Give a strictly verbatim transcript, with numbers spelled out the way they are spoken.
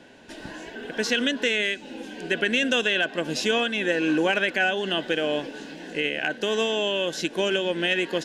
Especialmente dependiendo de la profesión y del lugar de cada uno, pero eh, a todo psicólogo, médico,